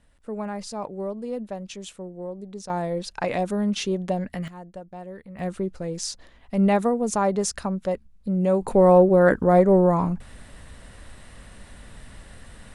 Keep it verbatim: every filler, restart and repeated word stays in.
For when I sought worldly adventures for worldly desires, I ever achieved them and had the better in every place. And never was I discomfit in no quarrel were it right or wrong.